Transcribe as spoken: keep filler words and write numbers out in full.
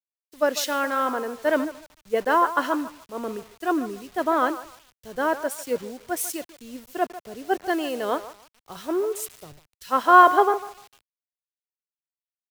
वर्षाणामनन्तरं यदा अहं मम मित्रं मिलितवान् तदा तस्य रूपस्य तीव्रपरिवर्तनेन अहं स्तब्धः अभवम्।